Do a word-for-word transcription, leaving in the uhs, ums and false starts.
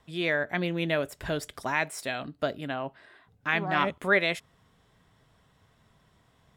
year. I mean, we know it's post Gladstone, but, you know, I'm right. not British.